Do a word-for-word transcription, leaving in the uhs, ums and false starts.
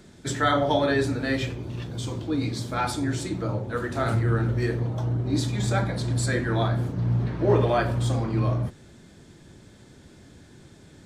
Travel holidays in the nation, and so please fasten your seatbelt every time you're in the vehicle. These few seconds can save your life or the life of someone you love.